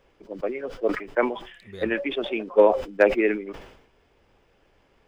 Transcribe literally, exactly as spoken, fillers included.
compañeros, porque estamos Bien. en el piso cinco de aquí del mismo.